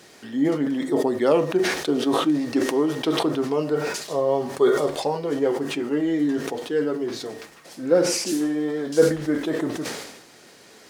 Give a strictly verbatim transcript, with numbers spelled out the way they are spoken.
Lire, il regarde, de temps en temps il dépose, d'autres demandent à, à prendre et à retirer et à porter à la maison. Là, c'est la bibliothèque un peu